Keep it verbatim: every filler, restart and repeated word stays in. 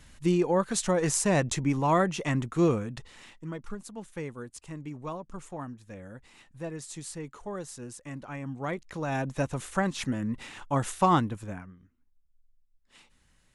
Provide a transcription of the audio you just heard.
The orchestra is said to be large and good, and my principal favorites can be well performed there, that is to say choruses, and I am right glad that the Frenchmen are fond of them.